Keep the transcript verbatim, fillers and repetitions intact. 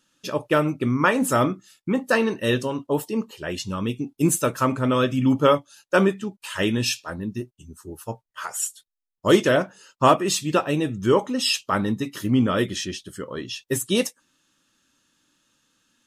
auch gern gemeinsam mit deinen Eltern auf dem gleichnamigen Instagram-Kanal Die Lupe, damit du keine spannende Info verpasst. Heute habe ich wieder eine wirklich spannende Kriminalgeschichte für euch. Es geht